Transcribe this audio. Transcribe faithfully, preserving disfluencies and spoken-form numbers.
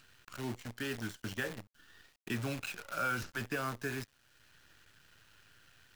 préoccupé de ce que je gagne. Et donc, euh, je m'étais intéressé